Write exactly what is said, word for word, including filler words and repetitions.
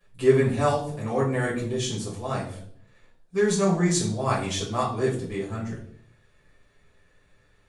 Given health and ordinary conditions of life, there is no reason why he should not live to be a hundred.